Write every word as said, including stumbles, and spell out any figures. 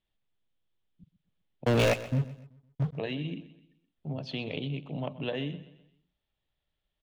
Nghe hợp lý, cũng mà suy nghĩ thì cũng hợp lý.